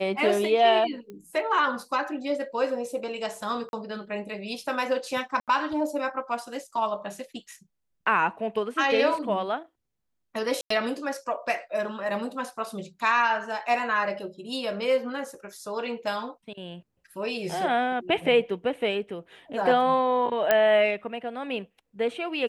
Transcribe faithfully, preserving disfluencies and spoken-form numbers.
É, eu, eu sei ia... que, sei lá, uns quatro dias depois eu recebi a ligação me convidando para entrevista, mas eu tinha acabado de receber a proposta da escola para ser fixa. Ah, com toda certeza, eu, escola. Eu deixei, era muito, mais pro, era, era muito mais próximo de casa, era na área que eu queria mesmo, né? Ser professora, então. Sim. Foi isso. Ah, perfeito, perfeito. Exato. Então, é, como é que é o nome? Deixa eu ir